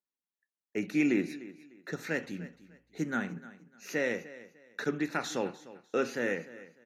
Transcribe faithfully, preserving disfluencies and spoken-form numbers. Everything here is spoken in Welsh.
ei gilydd, cyffredin, hunain, lle, cymdeithasol, y lle.